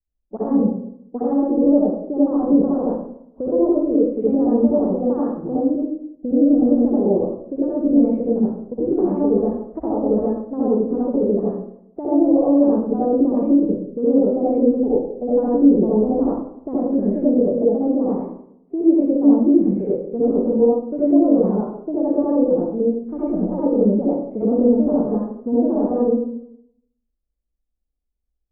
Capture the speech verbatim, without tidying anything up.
喂，我还有几位电话被挂了，回拨过去只剩下您拨打电话已关机，您一定能够见过我，这消息竟然是真的，我必须马上回家，他保护我家，那我就仓库这一下。在内部欧上提交了地下申请，由于我现在是孕妇 ，H R B 比较关照，假期很顺利的去了三亚来。西市是新西兰一城市，人口众多，都是末日来了。现在住在这个小区，它是很快就沦陷，只能回农村老家，农村老家里。